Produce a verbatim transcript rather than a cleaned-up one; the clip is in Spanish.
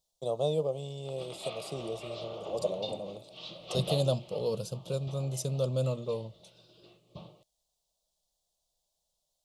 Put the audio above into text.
Término medio para mí es genocidio, así, no, otra la boca, no me Sabes que a mí tampoco, pero siempre andan diciendo al menos los